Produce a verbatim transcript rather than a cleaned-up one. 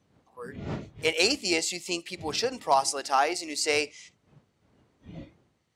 In atheists, you think people shouldn't proselytize, and you say,